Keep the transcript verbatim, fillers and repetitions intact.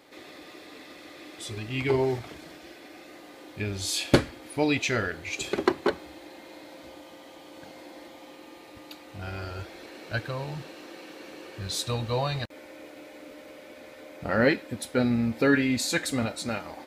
So the Ego is fully charged. Uh, Echo is still going. Alright, it's been thirty-six minutes now.